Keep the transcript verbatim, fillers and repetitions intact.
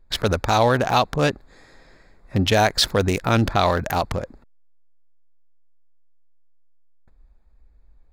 for the powered output and jacks for the unpowered output.